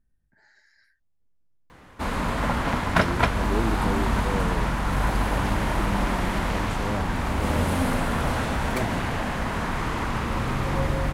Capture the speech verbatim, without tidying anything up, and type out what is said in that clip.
طيب بقول لك طيب آه، يعني ممكن نتكلم شوية عن حاجة تانية.